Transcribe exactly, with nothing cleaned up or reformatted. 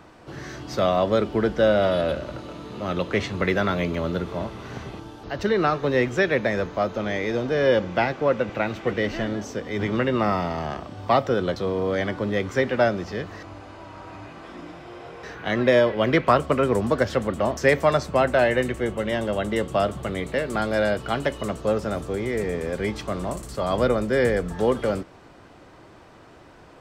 So அவர் கொடுத்த location படி தான் நாங்கள் இங்கே வந்திருக்கோம். ஆக்சுவலி நான் கொஞ்சம் எக்ஸைட் ஆகிட்டேன் இதை பார்த்தோன்னே. இது வந்து பேக் வாட்டர் டிரான்ஸ்போர்ட்டேஷன்ஸ் இதுக்கு முன்னாடி நான் பார்த்ததில்லை. ஸோ எனக்கு கொஞ்சம் எக்ஸைட்டடாக இருந்துச்சு. அண்டு வண்டியை பார்க் பண்ணுறதுக்கு ரொம்ப கஷ்டப்பட்டோம். சேஃபான ஸ்பாட்டை ஐடென்டிஃபை பண்ணி அங்கே வண்டியை பார்க் பண்ணிவிட்டு நாங்கள் காண்டாக்ட் பண்ண பர்சனை போய் ரீச் பண்ணோம். ஸோ அவர் வந்து போட்டு வந்து